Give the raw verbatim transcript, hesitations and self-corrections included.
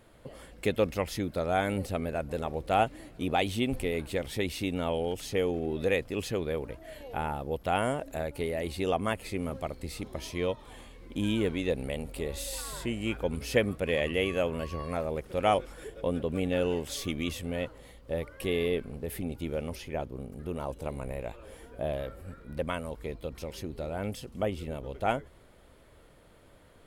que tots els ciutadans amb edat d'anar a votar hi vagin, que exerceixin el seu dret i el seu deure a votar, que hi hagi la màxima participació i, evidentment, que sigui, com sempre, a Lleida una jornada electoral on domina el civisme que, en definitiva, no serà d'una altra manera. Demano que tots els ciutadans vagin a votar.